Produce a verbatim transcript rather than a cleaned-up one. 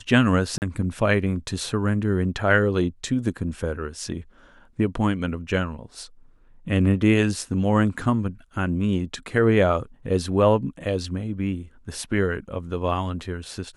generous and confiding to surrender entirely to the Confederacy the appointment of generals, and it is the more incumbent on me to carry out, as well as may be, the spirit of the volunteer system.